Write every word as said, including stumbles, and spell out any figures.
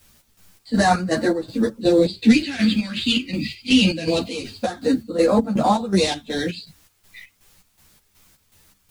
to them that there was th there was three times more heat and steam than what they expected. So they opened all the reactors,